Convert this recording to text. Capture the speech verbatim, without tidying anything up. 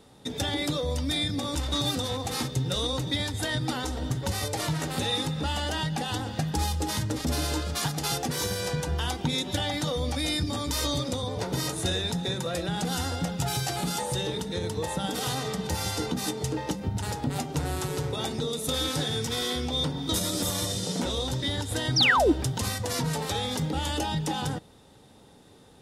Traigo mi montuno, no pienses más, ven para acá. Aquí traigo mi montuno, sé que bailará, sé que gozará. Cuando suene mi montuno, no pienses más.